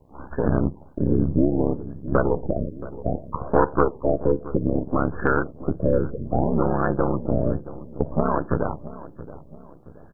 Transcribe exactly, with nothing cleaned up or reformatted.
and we wore little corporate ethics to make my shirt because, oh no, I don't have the talent for that.